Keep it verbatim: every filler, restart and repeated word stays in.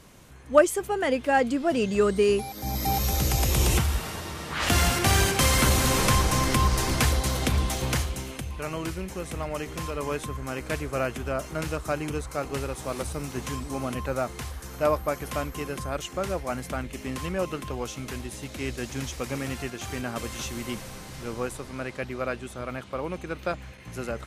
voice of America the रेडियो they اوریدونکو السلام علیکم د وایس اف امریکا دی فراجو دا نن د خالی ورځ کال دو هزار څوارلس د جون و منټه ده دا وخت پاکستان کې د سهار شپږ افغانستان کې پنځه نیمه او دلته واشنگټن ډي سي کې د جون شپږم نیټه د شپې نه بجې شوې دي د وایس اف امریکا دی فراجو سهارنه خبرونه کې درته زړه